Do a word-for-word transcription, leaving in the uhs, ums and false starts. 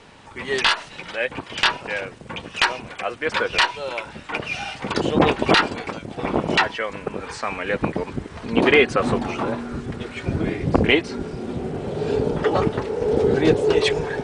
Есть. Да? Я... Асбест это? Да. А что он это самое летом он не греется особо же, да? Не, почему греется? Греется? Греться нечем.